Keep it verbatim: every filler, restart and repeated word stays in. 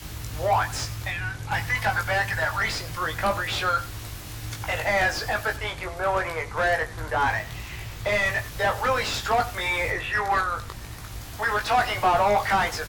once. And I think on the back of that Racing for Recovery shirt, it has empathy, humility, and gratitude on it. And that really struck me as you were, we were talking about all kinds of